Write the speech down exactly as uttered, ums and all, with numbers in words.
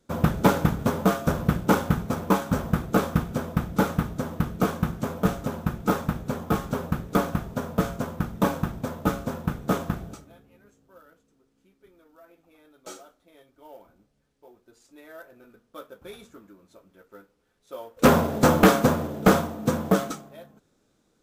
Going, but with the snare and then the, but the bass drum doing something different. So that